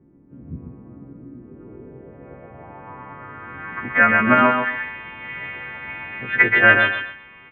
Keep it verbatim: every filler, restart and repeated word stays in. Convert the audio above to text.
You got that mouth? Let's get that.